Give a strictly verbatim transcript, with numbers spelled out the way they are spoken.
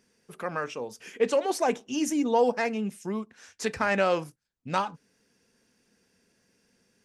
commercials. It's almost like easy, low-hanging fruit to kind of not